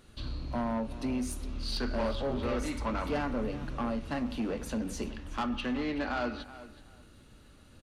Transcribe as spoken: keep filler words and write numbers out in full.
of this August gathering. I thank you, Excellency. همچنین از